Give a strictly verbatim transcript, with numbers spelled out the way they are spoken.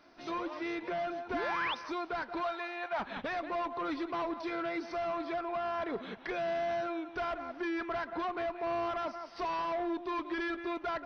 do Gigantaço da Colina, é bom Cruz de Maltino em São Januário, canta, vibra, comemora, solta o grito da